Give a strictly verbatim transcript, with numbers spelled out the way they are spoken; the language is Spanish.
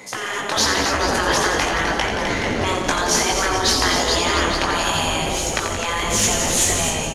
Tú sabes cómo está bastante verde, entonces me gustaría pues podría decirse